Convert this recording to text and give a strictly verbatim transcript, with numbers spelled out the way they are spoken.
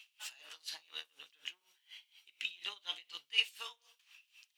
enfin vingt-cinq, ouais, et puis l'autre avait d'autres défauts.